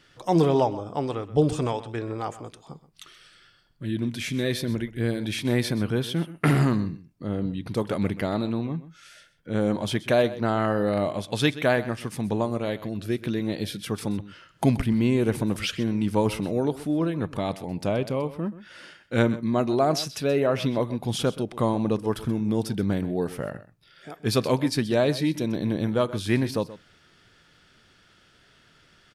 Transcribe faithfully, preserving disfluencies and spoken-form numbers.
andere landen, andere bondgenoten binnen de NAVO naartoe gaan. Je noemt de Chinezen en de, Chinezen en de Russen. um, je kunt ook de Amerikanen noemen. Um, als ik kijk naar, uh, als, als ik kijk naar soort van belangrijke ontwikkelingen, is het soort van comprimeren van de verschillende niveaus van oorlogvoering. Daar praten we al een tijd over. Um, maar de laatste twee jaar zien we ook een concept opkomen dat wordt genoemd multi-domain warfare. Ja. Is dat ook iets dat jij ziet en in, in welke zin is dat?